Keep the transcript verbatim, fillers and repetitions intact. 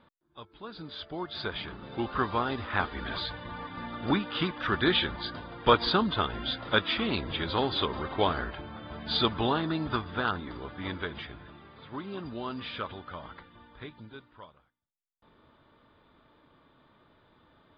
A pleasant sports session will provide happiness. We keep traditions, but sometimes a change is also required. Subliming the value of the invention. three in one Shuttlecock, patented product.